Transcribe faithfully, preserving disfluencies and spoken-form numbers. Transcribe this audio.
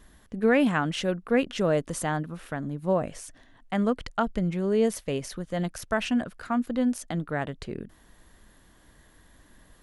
The greyhound showed great joy at the sound of a friendly voice, and looked up in Julia's face with an expression of confidence and gratitude.